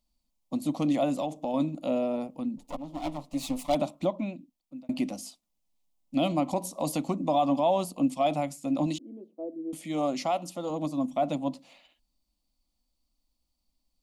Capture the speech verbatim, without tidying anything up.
Und so konnte ich alles aufbauen. Äh, und da muss man einfach sich für Freitag blocken und dann geht das. Ne? Mal kurz aus der Kundenberatung raus und freitags dann auch nicht E-Mails schreiben für Schadensfälle oder irgendwas, sondern Freitag wird